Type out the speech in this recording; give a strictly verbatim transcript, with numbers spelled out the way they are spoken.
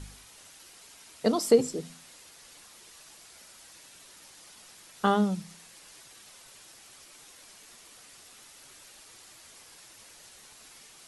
Eu não sei se. Ah,